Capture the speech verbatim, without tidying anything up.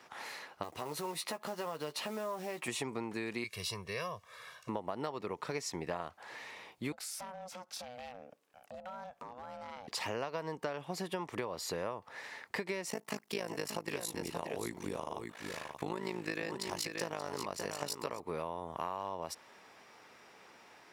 아, 방송 시작하자마자 참여해 주신 분들이 계신데요. 한번 만나보도록 하겠습니다. 육삼사칠 님, 이번 어버이날 잘 나가는 딸 허세 좀 부려왔어요. 크게 세탁기 한 대 사드렸습니다. 어이구야, 어이구야. 부모님들은 자식 자랑하는 맛에 사시더라고요. 아, 왔